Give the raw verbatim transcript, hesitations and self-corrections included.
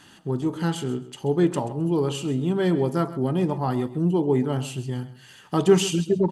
我就开始筹备找工作的事宜，因为我在国内的话也工作过一段时间，啊，就实习过。